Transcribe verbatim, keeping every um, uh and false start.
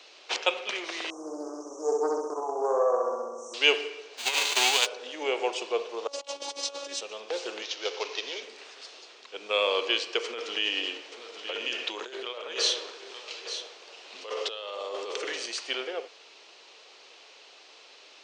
Currently, we are going through. Uh, we have gone through, and you have also gone through the additional letter, which we are continuing, and uh, this definitely a need to regularize. But uh, the freeze is still there.